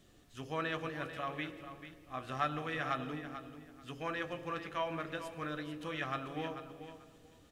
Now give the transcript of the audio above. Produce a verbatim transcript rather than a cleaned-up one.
زخون يكون إرتراوي أبزهالو يهالو زخون يكون بوليتيكاو مرقص كون رئيتو يهالو